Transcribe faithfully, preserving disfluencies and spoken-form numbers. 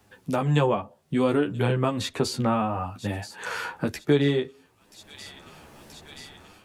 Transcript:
남녀와 유아를 멸망시켰으나. 네. 특별히